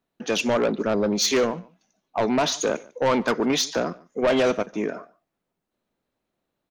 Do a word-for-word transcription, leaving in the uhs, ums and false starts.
es moren durant la missió, el màster o antagonista guanya la partida.